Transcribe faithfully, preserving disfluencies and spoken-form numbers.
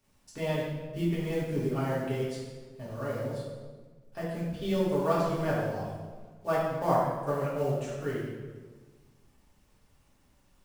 Stand peeping in through the iron gates and rails, I can peel the rusty metal off, like bark from an old tree.